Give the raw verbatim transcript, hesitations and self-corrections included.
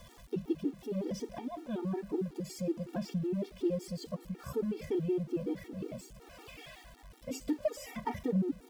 En ek het, is het eintlik belangrik om te sê, dit was leerkeuses of groeigeleendhede gewees. Is dit is egter